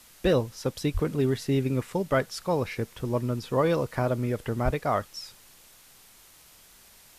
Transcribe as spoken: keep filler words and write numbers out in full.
Bill subsequently receiving a Fulbright scholarship to London's Royal Academy of Dramatic Arts.